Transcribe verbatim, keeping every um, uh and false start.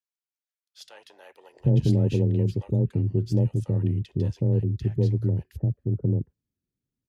State-enabling legislation gives local governments the authority to designate tax increment.